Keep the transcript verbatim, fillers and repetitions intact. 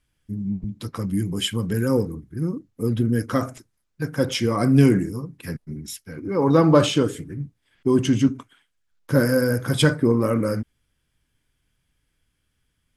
Mutlaka bir gün başıma bela olur diyor. Öldürmeye kalktı. Ve kaçıyor. Anne ölüyor. Kendini siper ediyor. Oradan başlıyor film. Ve o çocuk ka- kaçak yollarla